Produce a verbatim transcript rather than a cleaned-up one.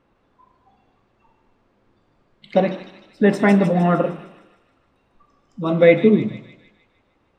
Correct. So let's find the bond order. one by two.